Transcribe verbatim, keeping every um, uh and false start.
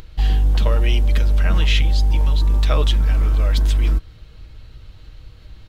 Tori, because apparently she's the most intelligent out of our three